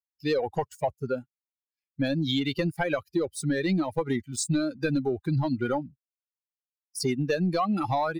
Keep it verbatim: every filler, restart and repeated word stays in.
og kortfattede, men gir ikke en feilaktig oppsummering av forbrytelsene denne boken handler om. Siden den gang har